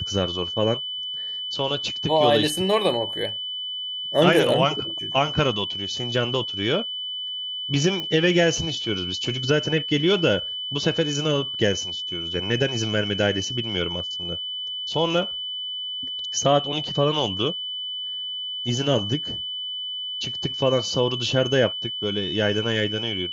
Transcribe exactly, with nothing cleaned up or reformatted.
yaptık zar zor falan. Sonra çıktık O yola işte. ailesinin orada mı okuyor? Aynen Ankara, o Ank- Ankara çocuk. Ankara'da oturuyor, Sincan'da oturuyor. Bizim eve gelsin istiyoruz biz. Çocuk zaten hep geliyor da bu sefer izin alıp gelsin istiyoruz. Yani neden izin vermedi ailesi bilmiyorum aslında. Sonra saat on iki falan oldu. İzin aldık. Çıktık falan, sahuru dışarıda yaptık. Böyle yaylana yaylana yürüyoruz.